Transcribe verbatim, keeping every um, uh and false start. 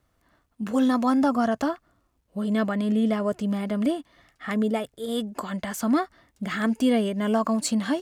बोल्न बन्द गर त, होइन भने लीलावती म्याडमले हामीलाई एक घन्टासम्म घामतिर हेर्न लगाउँछिन् है।